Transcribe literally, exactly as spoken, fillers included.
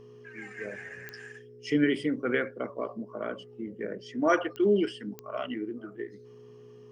की जय। श्री ऋषि खदेव प्रभात महाराज की जय। श्रीमती तुलसी महारानी वृंद देवी।